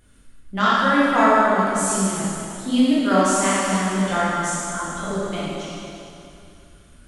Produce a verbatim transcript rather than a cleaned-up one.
Not very far from the casino, he and the girl sat down in the darkness on a public bench.